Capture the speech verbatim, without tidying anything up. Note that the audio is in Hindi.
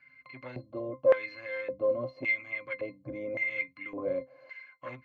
के पास दो टॉयज़ है, दोनों सेम है बट एक ग्रीन है, एक ब्लू है और